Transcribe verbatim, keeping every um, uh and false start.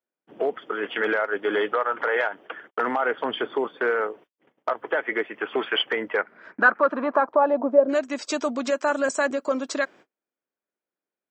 optsprezece miliarde de lei doar în trei ani. În urmare, sunt și surse, ar putea fi găsite surse și pe intern. Dar potrivit actualei guvernări, deficitul bugetar lăsat de conducerea